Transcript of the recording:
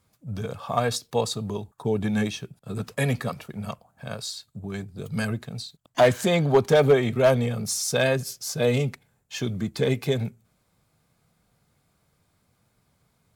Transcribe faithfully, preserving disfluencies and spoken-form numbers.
the highest possible coordination that any country now has with the Americans. I think whatever Iranian says, saying should be taken